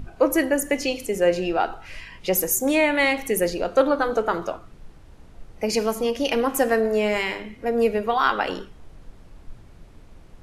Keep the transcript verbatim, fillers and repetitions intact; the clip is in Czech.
Pocit bezpečí chci zažívat, že se smějeme, chci zažívat tohle, tamto, tamto. Takže vlastně jaký emoce ve mně, ve mně vyvolávají.